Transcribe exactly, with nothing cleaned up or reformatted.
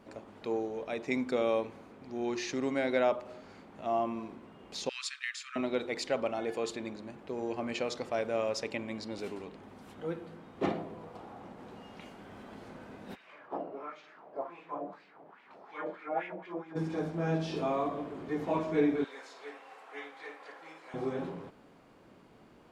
तो I think वो शुरू में अगर आप सौ से डेढ़ सौ रन अगर एक्स्ट्रा बना ले फर्स्ट इनिंग्स में तो हमेशा उसका फ़ायदा सेकेंड इनिंग्स में ज़रूर होता है। Rohit trying to win this test match, uh, they fought very well yesterday, great technique as well.